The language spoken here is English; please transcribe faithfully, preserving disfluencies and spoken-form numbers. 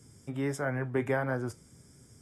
and it began as a